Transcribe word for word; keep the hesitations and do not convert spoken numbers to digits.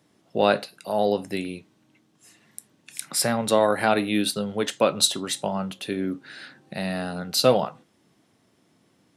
what all of the sounds are, how to use them, which buttons to respond to, and so on.